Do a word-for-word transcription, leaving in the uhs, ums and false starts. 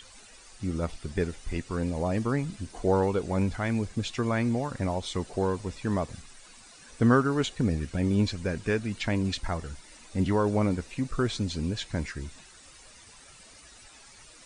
You left a bit of paper in the library. You quarreled at one time with Mister Langmore and also quarreled with your mother. The murder was committed by means of that deadly Chinese powder, and you are one of the few persons in this country